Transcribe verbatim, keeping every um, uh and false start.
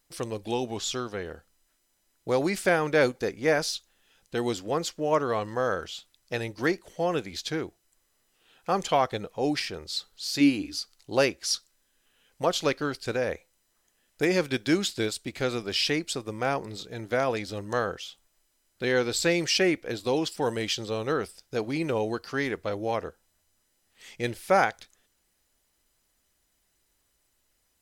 from the Global Surveyor. Well, we found out that yes, there was once water on Mars, and in great quantities too. I'm talking oceans, seas, lakes, much like Earth today. They have deduced this because of the shapes of the mountains and valleys on Mars. They are the same shape as those formations on Earth that we know were created by water. In fact,